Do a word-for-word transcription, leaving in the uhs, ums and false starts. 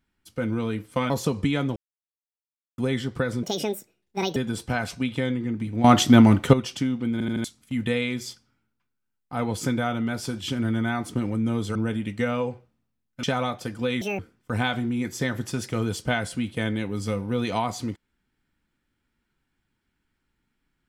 It's been really fun. Also, be on the laser presentations that I did this past weekend. You're going to be launching them on CoachTube in the next few days. I will send out a message and an announcement when those are ready to go. And shout out to Glazier for having me at San Francisco this past weekend. It was a really awesome